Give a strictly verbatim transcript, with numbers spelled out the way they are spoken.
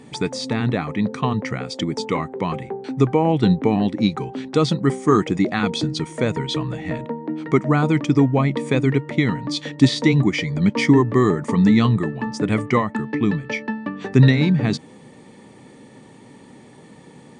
that stand out in contrast to its dark body. The bald and bald eagle doesn't refer to the absence of feathers on the head, but rather to the white feathered appearance, distinguishing the mature bird from the younger ones that have darker plumage. The name has